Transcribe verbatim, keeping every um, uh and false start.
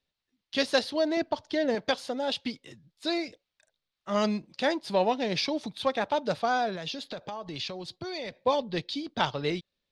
que ça soit n'importe quel personnage, puis, tu sais, quand tu vas voir un show, il faut que tu sois capable de faire la juste part des choses. Peu importe de qui il parlait.